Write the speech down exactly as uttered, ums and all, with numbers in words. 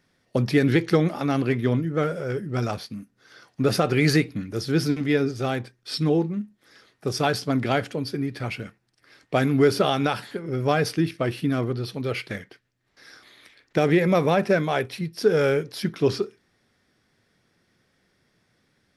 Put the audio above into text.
und die Entwicklung anderen Regionen über, äh, überlassen. Und das hat Risiken. Das wissen wir seit Snowden. Das heißt, man greift uns in die Tasche. Bei den U S A nachweislich, bei China wird es unterstellt. Da wir immer weiter im I T-Zyklus